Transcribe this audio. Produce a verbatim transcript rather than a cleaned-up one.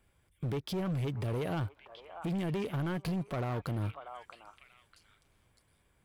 ᱵᱮᱠᱤᱭᱟᱢ ᱦᱮᱡ ᱫᱟᱲᱮᱭᱟᱜᱼᱟ? ᱤᱧ ᱟᱹᱰᱤ ᱟᱱᱟᱴ ᱨᱤᱧ ᱯᱟᱲᱟᱣ ᱟᱠᱟᱱᱟ᱾